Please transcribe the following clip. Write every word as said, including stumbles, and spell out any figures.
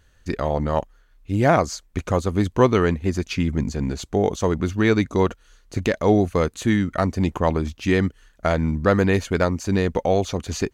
it or not, he has, because of his brother and his achievements in the sport. So it was really good to get over to Anthony Crowler's gym and reminisce with Anthony, but also to sit